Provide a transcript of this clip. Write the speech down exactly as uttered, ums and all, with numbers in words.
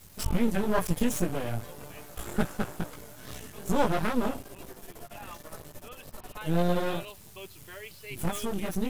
Springt halt immer auf die Kiste daher. So, was haben wir? Äh, was würde ich als nächstes